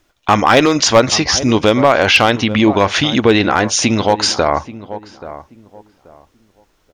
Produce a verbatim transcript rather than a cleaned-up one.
Am einundzwanzigsten November erscheint die Biografie über den einstigen Rockstar.